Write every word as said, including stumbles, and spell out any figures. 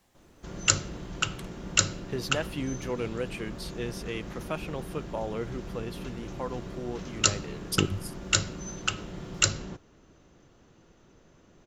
His nephew, Jordan Richards, is a professional footballer who plays for the Hartlepool United.